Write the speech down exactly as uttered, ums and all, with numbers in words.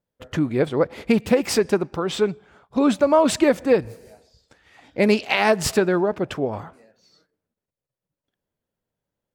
two gifts, or what. He takes it to the person who's the most gifted. Yes. And he adds to their repertoire. Yes.